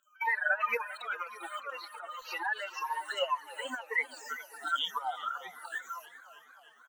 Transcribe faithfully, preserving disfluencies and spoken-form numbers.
Canal Europea, Antena tres.